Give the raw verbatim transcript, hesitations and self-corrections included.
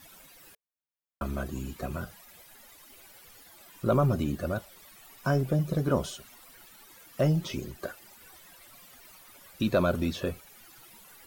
Mamma di Itamar. La mamma di Itamar ha il ventre grosso, è incinta. Itamar dice: